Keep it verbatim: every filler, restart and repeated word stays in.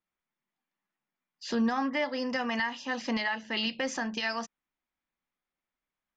Su nombre rinde homenaje al general Felipe Santiago